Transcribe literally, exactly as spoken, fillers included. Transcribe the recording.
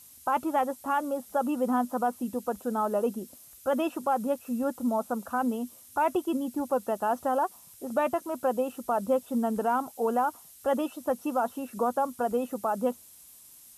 Party Rajasthan में सभी विधानसभा सीटों पर चुनाव लड़ेगी। प्रदेश उपाध्यक्ष यूथ मौसम खान ने पार्टी की नीतियों पर प्रकाश डाला। इस बैठक में प्रदेश उपाध्यक्ष नंदराम ओला, प्रदेश सचिव आशीष गौतम, प्रदेश उपाध्यक्ष